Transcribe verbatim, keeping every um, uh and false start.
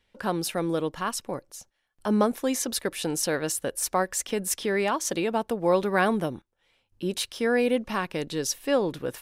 comes from Little Passports, a monthly subscription service that sparks kids' curiosity about the world around them. Each curated package is filled with